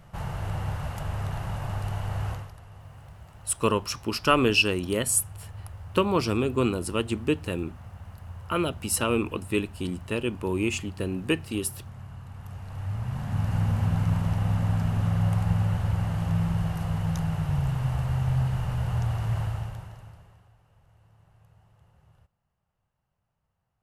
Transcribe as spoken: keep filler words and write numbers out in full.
Skoro przypuszczamy, że jest, to możemy go nazwać bytem, a napisałem od wielkiej litery, bo jeśli ten byt jest